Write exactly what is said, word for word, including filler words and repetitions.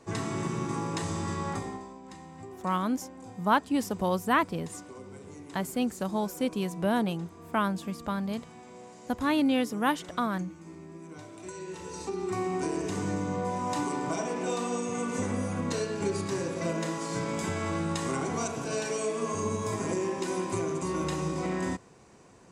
Franz, what do you suppose that is? I think the whole city is burning, Franz responded. The pioneers rushed on.